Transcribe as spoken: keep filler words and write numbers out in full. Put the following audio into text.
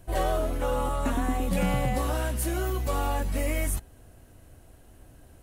No, no, I don't want to walk this